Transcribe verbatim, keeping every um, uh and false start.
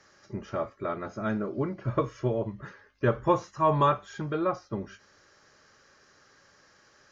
Wissenschaftlern als eine Unterform der posttraumatischen Belastungsstörung